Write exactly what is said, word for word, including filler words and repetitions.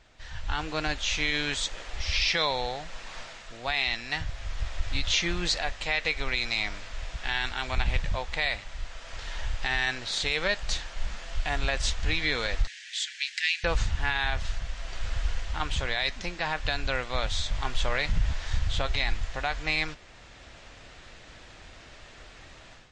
I'm gonna choose show when you choose a category name, and I'm gonna hit OK and save it, and let's preview it. So we kind of have, I'm sorry, I think I have done the reverse. I'm sorry. So again, product name,